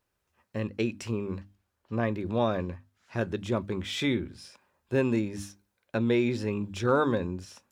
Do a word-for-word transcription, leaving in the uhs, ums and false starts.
and eighteen ninety-one had the jumping shoes. Then these amazing Germans